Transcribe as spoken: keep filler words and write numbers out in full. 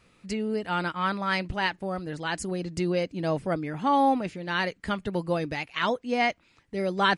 do it on an online platform. There's lots of ways to do it, you know, from your home. If you're not comfortable going back out yet, there are lots